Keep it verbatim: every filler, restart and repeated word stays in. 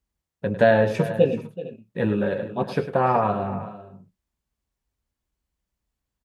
انت شفت ال- ال- الماتش بتاع